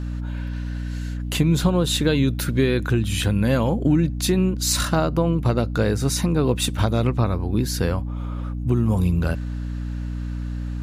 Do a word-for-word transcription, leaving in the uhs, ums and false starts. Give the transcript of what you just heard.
김선호 씨가 유튜브에 글 주셨네요. 울진 사동 바닷가에서 생각 없이 바다를 바라보고 있어요. 물멍인가요?